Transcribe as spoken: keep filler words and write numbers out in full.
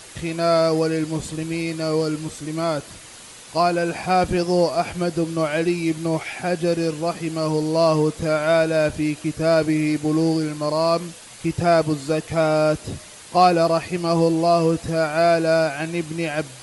لشيخنا وللمسلمين والمسلمات. قال الحافظ أحمد بن علي بن حجر رحمه الله تعالى في كتابه بلوغ المرام كتاب الزكاة، قال رحمه الله تعالى عن ابن عباس